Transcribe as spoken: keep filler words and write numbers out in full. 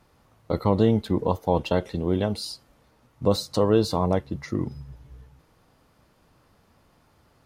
According to author Jacqueline Williams, both stories are likely true.